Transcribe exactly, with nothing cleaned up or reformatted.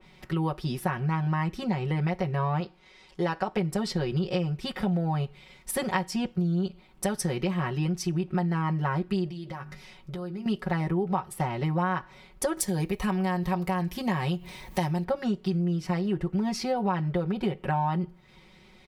กลัวผีสางนางไม้ที่ไหนเลยแม้แต่น้อยแล้วก็เป็นเจ้าเฉยนี่เองที่ขโมยซึ่งอาชีพนี้เจ้าเฉยได้หาเลี้ยงชีวิตมานานหลายปีดีดักโดยไม่มีใครรู้เบาะแสเลยว่าเจ้าเฉยไปทำงานทำการที่ไหนแต่มันก็มีกินมีใช้อยู่ทุกเมื่อเชื่อวันโดยไม่เดือดร้อน